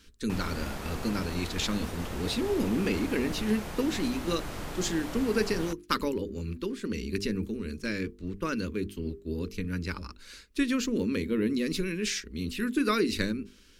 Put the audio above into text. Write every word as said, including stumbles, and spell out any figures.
更大的呃更大的一些商业宏图。我希望我们每一个人其实都是一个，就是中国在建筑大高楼，我们都是每一个建筑工人在不断的为祖国添砖加瓦，这就是我们每个人年轻人的使命。其实最早以前